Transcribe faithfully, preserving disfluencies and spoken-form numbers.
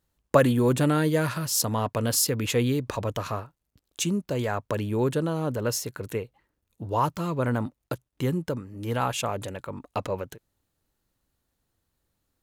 परियोजनायाः समापनस्य विषये भवतः चिन्तया परियोजनादलस्य कृते वातावरणम् अत्यन्तं निराशाजनकम् अभवत्।